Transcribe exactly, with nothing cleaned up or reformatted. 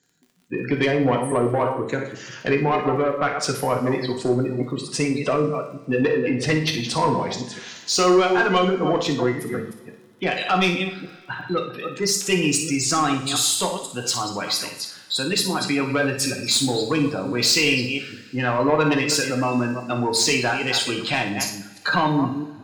The, the game might flow by quicker, and it might revert back to five minutes or four minutes because the teams don't intentionally time wasting. So uh, at the moment, the watching brief for me. Yeah, I mean, look, this thing is designed to stop the time wasting. So this might be a relatively small window. We're seeing, you know, a lot of minutes at the moment, and we'll see that this weekend. Come